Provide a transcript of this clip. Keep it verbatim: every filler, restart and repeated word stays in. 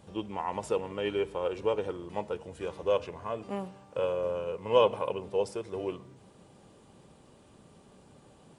حدود مع مصر من ميله، فاجباري هالمنطقه يكون فيها خضار شي محل آه من وراء البحر الابيض المتوسط اللي هو